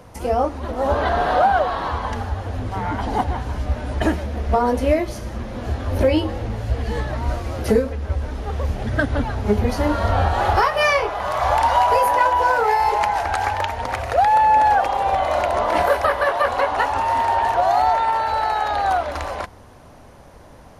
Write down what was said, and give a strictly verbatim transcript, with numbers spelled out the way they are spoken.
Skill. Volunteers? Three? Two? One person? Okay! Please come forward!